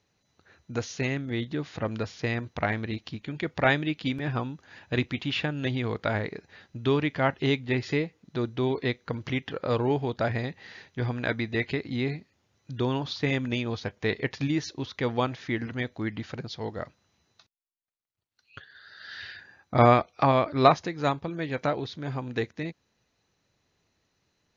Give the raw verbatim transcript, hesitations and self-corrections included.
The same value from the same primary की, क्योंकि primary की में हम रिपीटिशन नहीं होता है, दो रिकॉर्ड एक जैसे दो दो एक कंप्लीट रो होता है जो हमने अभी देखे, ये दोनों सेम नहीं हो सकते, एटलीस्ट उसके वन फील्ड में कोई डिफरेंस होगा। लास्ट uh, एग्जांपल uh, में जता उसमें हम देखते हैं